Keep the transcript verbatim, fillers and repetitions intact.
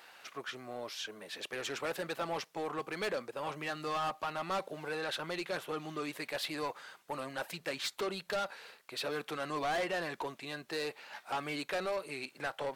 los próximos meses. Pero si os parece, empezamos por lo primero. Empezamos mirando a Panamá, Cumbre de las Américas. Todo el mundo dice que ha sido, bueno, una cita histórica, que se ha abierto una nueva era en el continente americano, y la, to-